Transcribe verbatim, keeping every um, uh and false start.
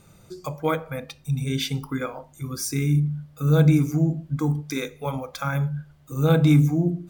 Appointment in Haitian Creole, you will say rendezvous docteur. One more time, rendezvous